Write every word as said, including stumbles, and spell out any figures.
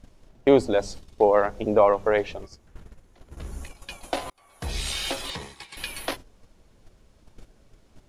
useless for indoor operations.